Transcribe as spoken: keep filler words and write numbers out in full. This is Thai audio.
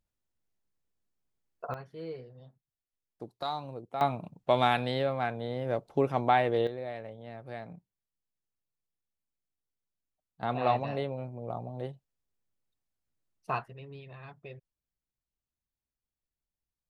จระเข้เนี่ยถูกต้องถูกต้องประมาณนี้ประมาณนี้แบบพูดคำใบ้ไปเรื่อยๆอะไรเงี้ยเพื่อนอ่ะมึได้งลองบ้างได้ดิมึงมึงลองบ้างดิสัตว์ชนิดนี้นะครับเป็น